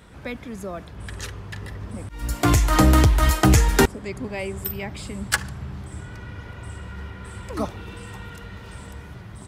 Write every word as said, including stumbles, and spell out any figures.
पेट resort. तो देखो guys reaction.